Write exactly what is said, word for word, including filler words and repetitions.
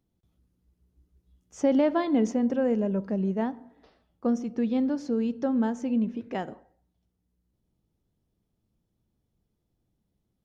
Se eleva en el centro de la localidad, constituyendo su hito más significado.